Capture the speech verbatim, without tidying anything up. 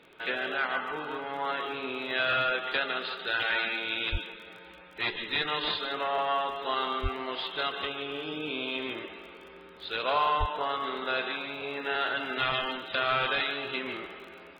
نعبد وإياك نستعين اهدنا الصراط المستقيم صراط الذين أنعمت عليهم